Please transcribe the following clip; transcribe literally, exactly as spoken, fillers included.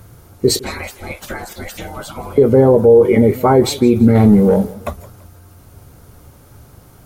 The Spanish transmission was only available in a five-speed manual.